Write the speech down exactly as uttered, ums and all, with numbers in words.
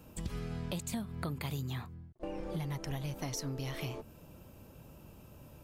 Hecho con cariño. La naturaleza es un viaje